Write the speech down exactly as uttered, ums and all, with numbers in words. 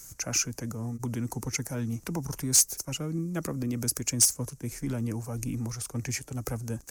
w czaszy tego budynku poczekalni. To po prostu jest, stwarza naprawdę niebezpieczeństwo tutaj chwila nieuwagi i może skończyć się to naprawdę